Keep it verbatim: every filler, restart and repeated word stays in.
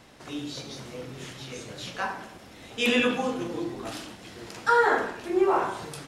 Тысячная исчезнет шкаф или любую другую бухгалтерию. А, поняла.